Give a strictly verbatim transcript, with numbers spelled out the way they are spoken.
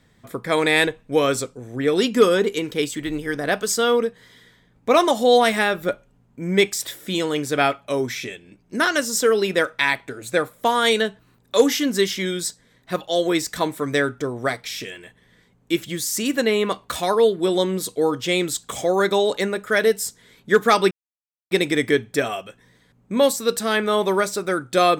for Conan was really good, in case you didn't hear that episode. But on the whole, I have mixed feelings about Ocean. Not necessarily their actors. They're fine. Ocean's issues have always come from their direction. If you see the name Carl Willems or James Corrigal in the credits, you're probably gonna get a good dub. Most of the time, though, the rest of their dub